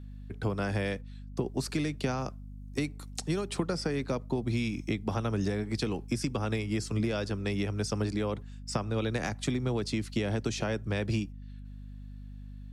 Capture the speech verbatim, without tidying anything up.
fit होना है, तो उसके लिए क्या एक यू नो छोटा सा एक आपको भी एक बहाना मिल जाएगा कि चलो इसी बहाने ये सुन लिया आज हमने, ये हमने समझ लिया और सामने वाले ने एक्चुअली में वो अचीव किया है, तो शायद मैं भी